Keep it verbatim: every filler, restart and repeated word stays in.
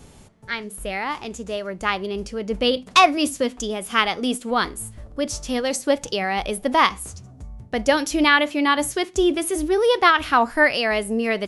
I'm Sarah, and today we're diving into a debate every Swiftie has had at least once. Which Taylor Swift era is the best? But don't tune out if you're not a Swiftie. This is really about how her eras mirror the